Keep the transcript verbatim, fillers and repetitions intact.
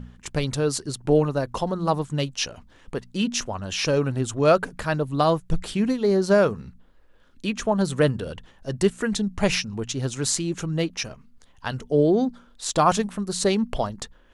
Each painters is born of their common love of nature, but each one has shown in his work a kind of love peculiarly his own. Each one has rendered a different impression which he has received from nature, and all, starting from the same point,